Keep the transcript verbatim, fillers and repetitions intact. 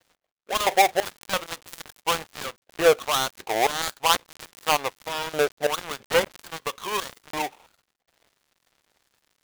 one oh four point seven Springfield Deer Classical Rock. Mike on the phone this morning with Jason Bakura, who